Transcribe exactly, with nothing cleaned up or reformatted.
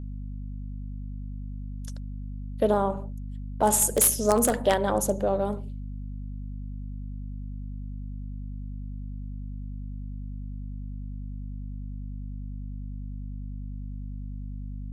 Genau. Was isst du sonst noch gerne außer Burger?